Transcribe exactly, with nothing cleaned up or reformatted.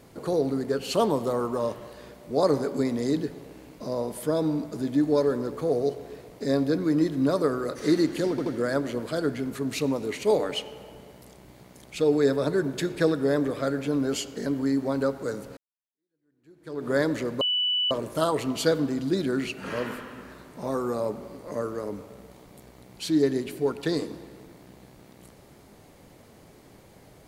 Cold, we get some of our uh, water that we need uh, from the dewatering the coal, and then we need another eighty kilograms of hydrogen from some other source. So we have one hundred two kilograms of hydrogen, this, and we wind up with two kilograms, or about one thousand seventy liters of our, uh, our um, C eight H fourteen.